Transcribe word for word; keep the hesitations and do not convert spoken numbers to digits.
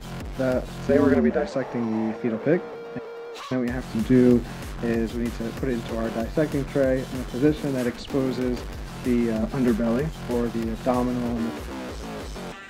Uh, today we're going to be dissecting the fetal pig. And what we have to do is we need to put it into our dissecting tray in a position that exposes the uh, underbelly, or the abdominal and the